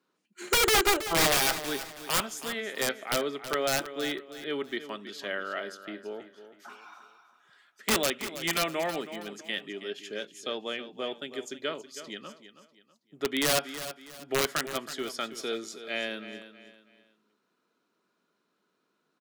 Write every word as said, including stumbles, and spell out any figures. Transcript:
Uh, honestly, if I was a pro athlete, it would be fun to terrorize people. Be like, you know, normal humans can't do this shit, so they, they'll think it's a ghost, you know? The B F boyfriend comes to his senses and